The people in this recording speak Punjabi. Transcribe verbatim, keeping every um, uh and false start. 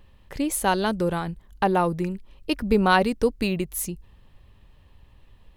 ਆਖਰੀ ਸਾਲਾਂ ਦੌਰਾਨ, ਅਲਾਉਦੀਨ ਇੱਕ ਬਿਮਾਰੀ ਤੋਂ ਪੀੜਤ ਸੀ।